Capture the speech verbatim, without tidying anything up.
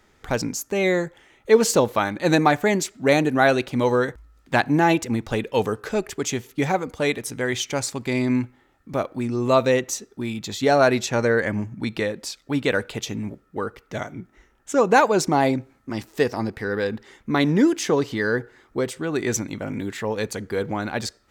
presents there. It was still fun. And then my friends Rand and Riley came over that night and we played Overcooked, which if you haven't played, it's a very stressful game, but we love it. We just yell at each other and we get we get our kitchen work done. So that was my my fifth on the pyramid. My neutral here, which really isn't even a neutral, it's a good one. I just